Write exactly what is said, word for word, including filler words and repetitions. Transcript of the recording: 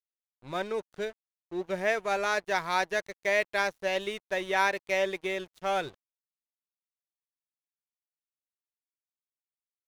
मनुक्ख उगहयवला जहाजक कएटा शैली तैयार कयल गेल छल।